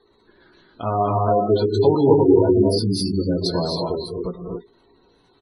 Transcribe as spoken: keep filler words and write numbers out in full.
Uh, there's a total of eleven seasons of X-Files, but